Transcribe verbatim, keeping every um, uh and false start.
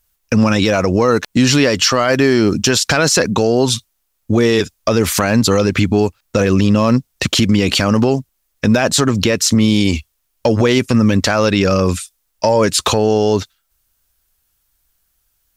and when I get out of work, usually I try to just kind of set goals with other friends or other people that I lean on to keep me accountable. And that sort of gets me away from the mentality of, oh, it's cold.